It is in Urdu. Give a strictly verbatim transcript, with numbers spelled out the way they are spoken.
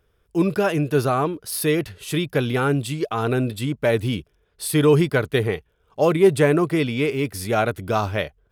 ان کا انتظام سیٹھ شری کلیان جی آنند جی پیدھی، سروہی کرتے ہیں اور یہ جینوں کے لیے ایک زیارت گاہ ہے۔